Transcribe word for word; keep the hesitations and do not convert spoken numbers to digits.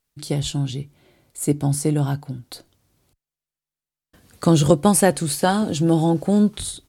qui a changé. Ses pensées le racontent. Quand je repense à tout ça, je me rends compte